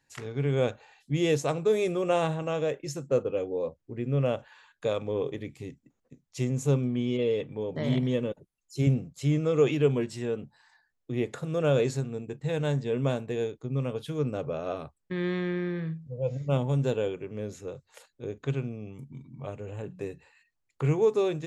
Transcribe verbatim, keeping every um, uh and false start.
그래가 위에 쌍둥이 누나 하나가 있었다더라고. 우리 누나가 뭐 이렇게 진선미의 뭐 네. 미면은 진 진으로 이름을 지은 위에 큰 누나가 있었는데 태어난 지 얼마 안 돼가 그 누나가 죽었나 봐. 음, 내가 누나 혼자라 그러면서 어, 그런 말을 할 때 그러고도 이제